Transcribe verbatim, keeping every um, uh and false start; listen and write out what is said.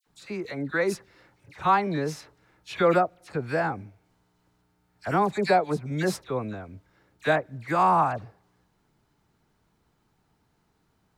and grace and kindness showed up to them. I don't think that was missed on them, that God